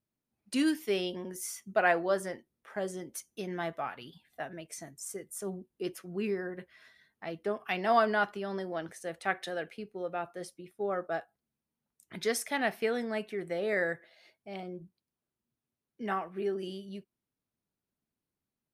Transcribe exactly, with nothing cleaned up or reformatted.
do things, but I wasn't present in my body, if that makes sense. It's so it's weird. I don't, I know I'm not the only one because I've talked to other people about this before, but just kind of feeling like you're there and not really, you